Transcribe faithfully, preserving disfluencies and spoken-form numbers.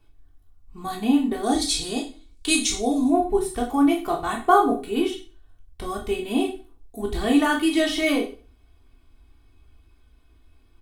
મને ડર છે કે જો હું પુસ્તકોને કબાટમાં મૂકીશ તો તેને ઊધઈ લાગી જશે.